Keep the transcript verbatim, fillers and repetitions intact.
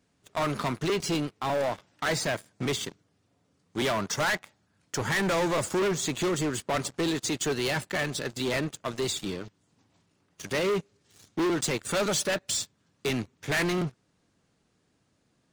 on completing our I S A F mission. We are on track to hand over full security responsibility to the Afghans at the end of this year. Today, we will take further steps in planning